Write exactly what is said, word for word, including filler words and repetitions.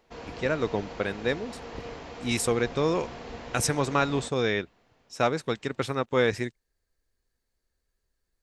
siquiera lo comprendemos y sobre todo hacemos mal uso de él. ¿Sabes? Cualquier persona puede decir